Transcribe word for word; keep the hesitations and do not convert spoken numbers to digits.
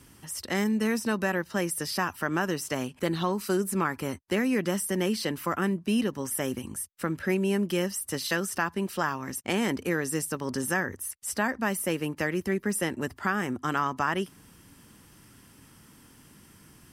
And there's no better place to shop for Mother's Day than Whole Foods Market. They're your destination for unbeatable savings. From premium gifts to show-stopping flowers and irresistible desserts. Start by saving thirty-three percent with Prime on all body